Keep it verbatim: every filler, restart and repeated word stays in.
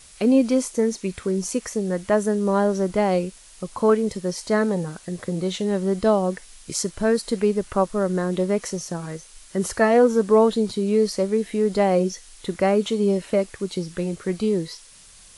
any distance between six and a dozen miles a day, according to the stamina and condition of the dog, is supposed to be the proper amount of exercise, and scales are brought into use every few days to gauge the effect which is being produced.